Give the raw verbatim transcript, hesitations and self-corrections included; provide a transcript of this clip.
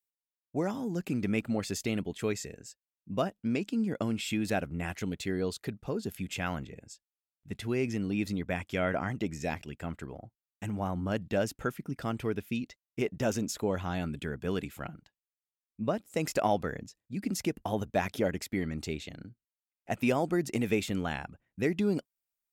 We're all looking to make more sustainable choices, but making your own shoes out of natural materials could pose a few challenges. The twigs and leaves in your backyard aren't exactly comfortable, and while mud does perfectly contour the feet, it doesn't score high on the durability front. But thanks to Allbirds, you can skip all the backyard experimentation. At the Allbirds Innovation Lab, they're doing